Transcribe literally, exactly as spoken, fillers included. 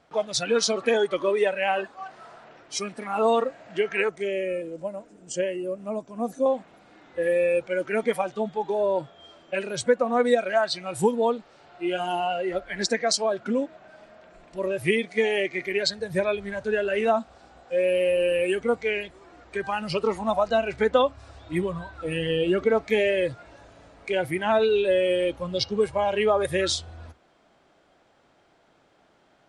Cuando salió el sorteo y tocó Villarreal, su entrenador, yo creo que, bueno, no sé, yo no lo conozco, eh, pero creo que faltó un poco el respeto no al Villarreal, sino al fútbol y, a, y a, en este caso al club, por decir que, que quería sentenciar la eliminatoria en la ida. Eh, yo creo que, que para nosotros fue una falta de respeto y bueno, eh, yo creo que, que al final eh, cuando escupes para arriba a veces